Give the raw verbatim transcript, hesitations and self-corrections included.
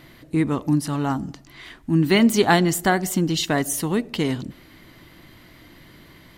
über unser Land. Und wenn Sie eines Tages in die Schweiz zurückkehren,